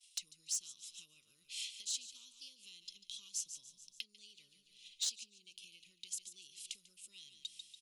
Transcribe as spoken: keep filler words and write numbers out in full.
to herself, however, that she thought the event impossible, and later she communicated her disbelief to her friend.